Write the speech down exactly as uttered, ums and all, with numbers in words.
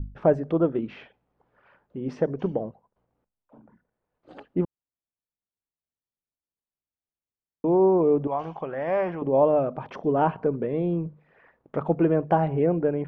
fazer toda vez. E isso é muito bom. E eu dou aula em colégio, eu dou aula particular também, para complementar a renda, né?